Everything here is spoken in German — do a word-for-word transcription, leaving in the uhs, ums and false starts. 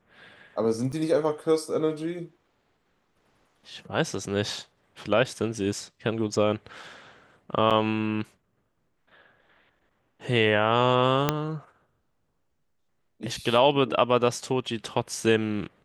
Aber sind die nicht einfach Cursed Energy? Ich weiß es nicht. Vielleicht sind sie es. Kann gut sein. Ähm, ja. Ich Ich. glaube aber, dass Toji trotzdem